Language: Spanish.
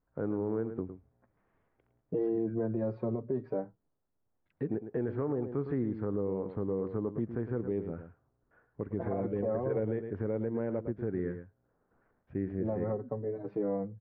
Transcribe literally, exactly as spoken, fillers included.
en un momento. Y vendían solo pizza. En, en ese momento sí, solo, solo, solo pizza y cerveza, porque ese era Ah, el qué lema, ese era el, le- ese era el lema de la pizzería. Sí, sí, La sí. mejor combinación.